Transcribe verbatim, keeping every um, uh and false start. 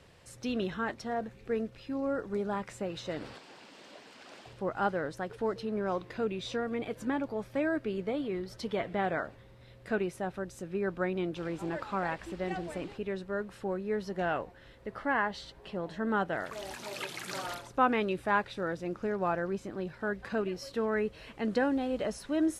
Steamy hot tub bring pure relaxation. For others, like fourteen-year-old Cody Sherman, it's medical therapy they use to get better. Cody suffered severe brain injuries in a car accident in Saint Petersburg four years ago. The crash killed her mother. Spa manufacturers in Clearwater recently heard Cody's story and donated a swimsuit